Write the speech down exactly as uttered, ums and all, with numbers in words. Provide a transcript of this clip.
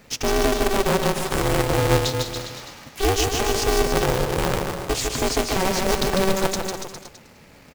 Steuere über die Freiheit. Wir sprechen. Ich spreche gleich mit Ihnen.